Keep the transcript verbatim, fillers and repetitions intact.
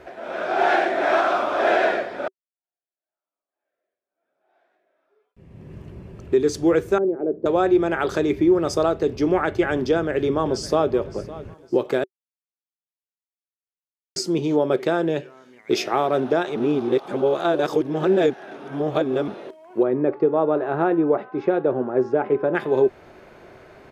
للأسبوع الثاني على التوالي منع الخليفيون صلاة الجمعة عن جامع الإمام الصادق وكان اسمه ومكانه إشعارا دائمين وآل أخذ مهلم مهلم وإن اكتظاظ الأهالي واحتشادهم الزاحف نحوه